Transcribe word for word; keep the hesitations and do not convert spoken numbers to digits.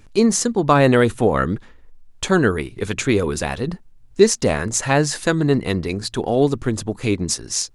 In simple binary form, ternary if a trio is added, this dance has feminine endings to all the principal cadences.